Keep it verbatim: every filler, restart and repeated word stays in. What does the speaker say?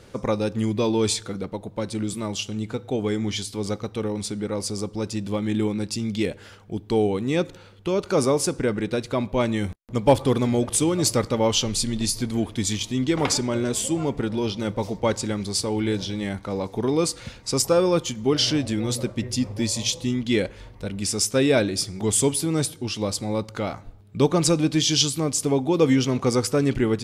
продать не удалось, когда покупатель узнал, что никакого имущества, за которое он собирался заплатить два миллиона тенге, у ТО нет, то отказался приобретать компанию. На повторном аукционе, стартовавшем семьдесят два тысячи тенге, максимальная сумма, предложенная покупателям за Сауледжине Калакурлас, составила чуть больше девяноста пяти тысяч тенге. Торги состоялись, госсобственность ушла с молотка. До конца две тысячи шестнадцатого года в Южном Казахстане приватизировали